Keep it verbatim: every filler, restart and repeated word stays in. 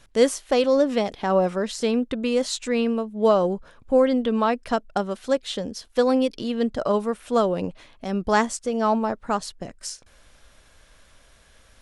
This fatal event, however, seemed to be a stream of woe poured into my cup of afflictions, filling it even to overflowing, and blasting all my prospects.